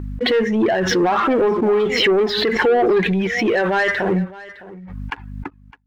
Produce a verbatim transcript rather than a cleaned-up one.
sie als Waffen- und Munitionsdepot und ließ sie erweitern.